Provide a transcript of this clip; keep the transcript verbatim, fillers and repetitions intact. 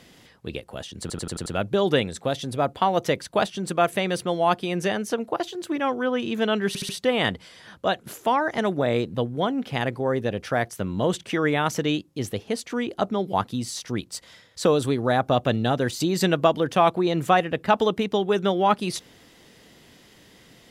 We get questions about buildings, questions about politics, questions about famous Milwaukeeans, and some questions we don't really even understand. But far and away, the one category that attracts the most curiosity is the history of Milwaukee's streets. So as we wrap up another season of Bubbler Talk, we invited a couple of people with Milwaukee's